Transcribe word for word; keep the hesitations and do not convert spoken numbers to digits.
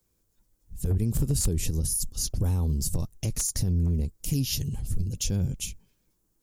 Voting for the Socialists was grounds for excommunication from the church.